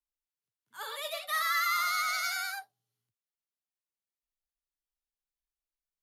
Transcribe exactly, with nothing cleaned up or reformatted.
おめでとう！